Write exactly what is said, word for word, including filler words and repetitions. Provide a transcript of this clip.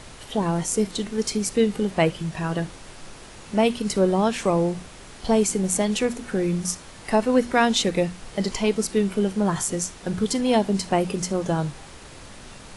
Flour sifted with a teaspoonful of baking powder. Make into a large roll, place in the centre of the prunes, cover with brown sugar and a tablespoonful of molasses, and put in the oven to bake until done.